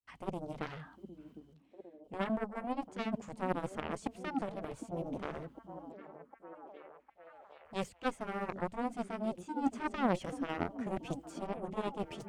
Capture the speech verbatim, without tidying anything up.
받으리니라. 요한복음 일 장 구 절에서 십삼 절의 말씀입니다. 예수께서 어두운 세상에 친히 찾아오셔서 그 빛을 우리에게 비추